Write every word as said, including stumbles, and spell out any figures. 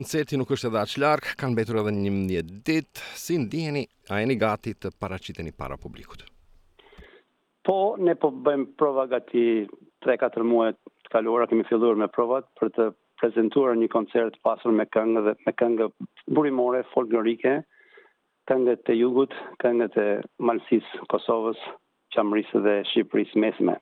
Sētinu, kurš tādā čļārk, kan beituradaniņim niedit, sin dieni aini gatit paraciteni para publikut. Po, ne po bëjmë prova gati tre katër muaj të kaluara, kemi filluar me provat për të prezentuar një koncert pasur me këngë dhe me këngë burimore, folklorike, këngët e jugut, këngët e Malësisë, Kosovës, Qamërisë dhe Shqipërisë mesme.